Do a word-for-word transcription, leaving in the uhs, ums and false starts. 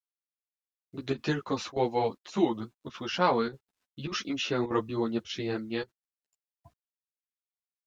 "Gdy tylko słowo „cud“ usłyszały, już im się robiło nieprzyjemnie."